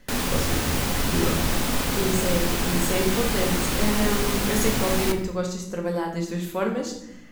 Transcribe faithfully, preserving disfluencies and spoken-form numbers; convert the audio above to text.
Isso é, isso é importante. Um, eu sei que obviamente tu gostas de trabalhar das duas formas,